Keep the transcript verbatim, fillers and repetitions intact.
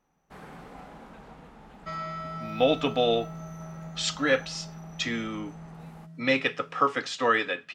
multiple scripts to make it the perfect story that